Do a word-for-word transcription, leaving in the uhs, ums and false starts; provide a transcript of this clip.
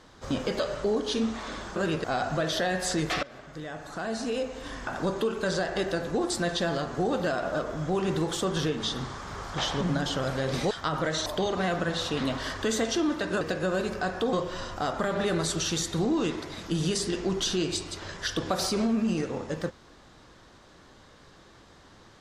Это очень, говорит, большая цифра для Абхазии. Вот только за этот год, с начала года, более двухсот женщин пришло в нашу организацию. Повторное обращение. То есть о чем это говорит? Это говорит о том, что проблема существует, и если учесть, что по всему миру это